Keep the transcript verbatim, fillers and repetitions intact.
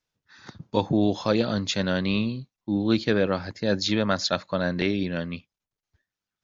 با حقوقهای آنچنانی، حقوقی که به راحتی از جیب مصرف کنندهی ایرانی